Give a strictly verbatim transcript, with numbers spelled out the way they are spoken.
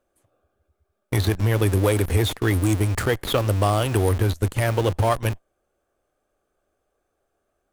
Is it merely the weight of history weaving tricks on the mind, or does the Campbell apartment